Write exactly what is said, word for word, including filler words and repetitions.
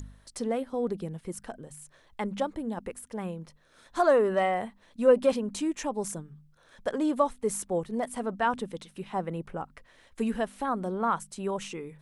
to lay hold again of his cutlass, and jumping up exclaimed, "Hullo there! You are getting too troublesome. But leave off this sport and let's have a bout of it if you have any pluck, for you have found the last to your shoe."